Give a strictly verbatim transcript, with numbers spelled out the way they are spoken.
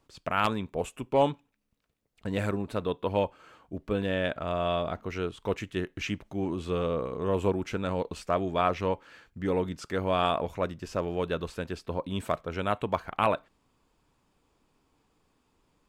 správnym postupom a nehrnúť sa do toho úplne uh, akože skočíte šípku z rozhorúčeného stavu vášho biologického a ochladíte sa vo vode a dostanete z toho infarkt. Takže na to bacha. Ale